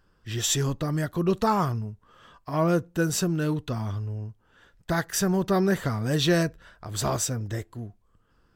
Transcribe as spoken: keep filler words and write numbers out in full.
že si ho tam jako dotáhnu, ale ten jsem neutáhnul. Tak jsem ho tam nechal ležet a vzal jsem deku.